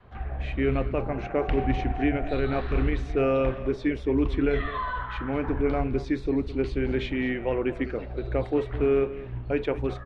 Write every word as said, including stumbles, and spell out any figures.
și în atac am jucat cu o disciplină care ne-a permis să găsim soluțiile și în momentul în care le-am găsit soluțiile să le și valorificăm. Cred că a fost, aici a fost